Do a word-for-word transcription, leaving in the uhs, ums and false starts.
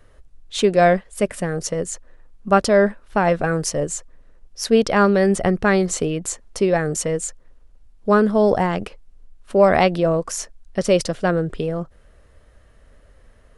Sugar, six ounces. Butter, five ounces. Sweet almonds and pine seeds, two ounces. One whole egg. Four egg yolks. A taste of lemon peel.